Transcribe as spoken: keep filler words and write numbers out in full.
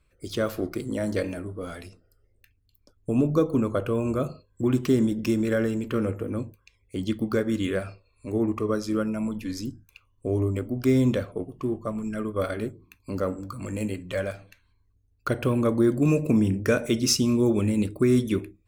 ekyafuuka ennyanja Nalubaale. Omugga guno Katonga guliko emigga emirala emitonotono egigugabirira ng'olutobazi lwa Namujjuzi, olwo ne gugenda okutuuka mu Nalubaale nga mugga munene ddala. Katonga gwe gumu ku migga egisinga obunene ku egyo